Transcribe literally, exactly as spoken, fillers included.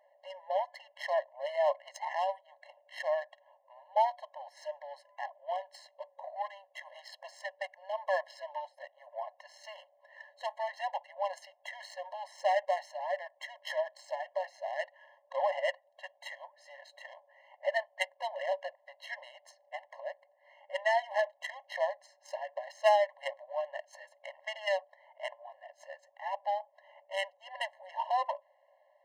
A multi-chart layout is how you can chart multiple symbols at once according to a specific number of symbols that you want to see. So for example, if you want to see two symbols side by side or two charts side by side, go ahead to two, Z S two, and then pick the layout that fits your needs and click. And now you have two charts side by side. We have one that says NVIDIA and one that says Apple. And even if we hover